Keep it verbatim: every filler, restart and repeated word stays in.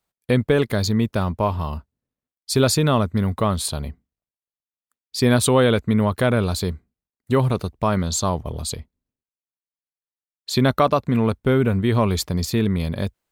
En pelkäisi mitään pahaa, sillä sinä olet minun kanssani. Sinä suojelet minua kädelläsi, johdatat paimen sauvallasi. Sinä katat minulle pöydän vihollisteni silmien eteen.